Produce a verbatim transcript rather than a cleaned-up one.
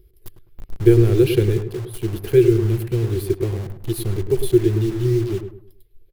Bernard Lachanette subit très jeune l'influence de ses parents qui sont des porcelainiers limousins.